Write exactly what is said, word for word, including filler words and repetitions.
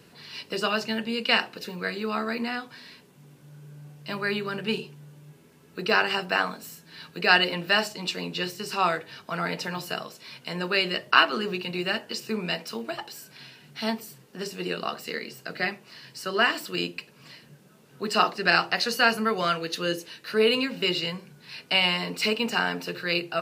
There's always going to be a gap between where you are right now and where you want to be. We got to have balance. We got to invest and train just as hard on our internal selves. And the way that I believe we can do that is through mental reps. Hence this video log series, okay? So last week we talked about exercise number one, which was creating your vision and taking time to create a